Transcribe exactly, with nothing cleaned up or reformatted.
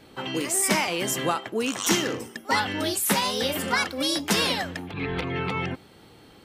What we say is what we do. What we say is what we do.